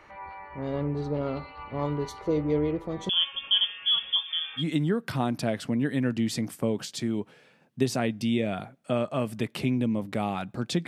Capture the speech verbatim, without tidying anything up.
And I'm just gonna um display the array function. You, in your context, when you're introducing folks to this idea uh, of the kingdom of God, particularly